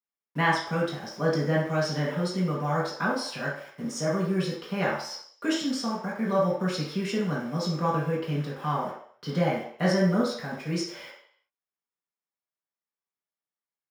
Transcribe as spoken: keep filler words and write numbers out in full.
Mass protests led to then-President Hosni Mubarak's ouster and several years of chaos. Christians saw record-level persecution when the Muslim Brotherhood came to power. Today, as in most countries,